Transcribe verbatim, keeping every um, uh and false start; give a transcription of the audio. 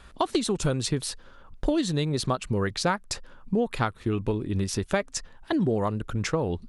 Of these alternatives, poisoning is much more exact, more calculable in its effect, and more under control.